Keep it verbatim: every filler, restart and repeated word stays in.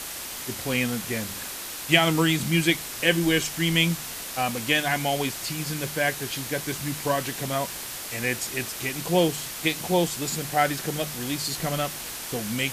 you're playing again. Deanna Marie's music everywhere streaming. Um, again, I'm always teasing the fact that she's got this new project come out, and it's it's getting close, getting close. Listening parties coming up, releases coming up. So make